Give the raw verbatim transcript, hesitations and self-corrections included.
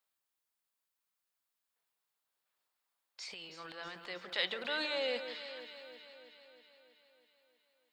Sí, completamente. Pucha, yo creo que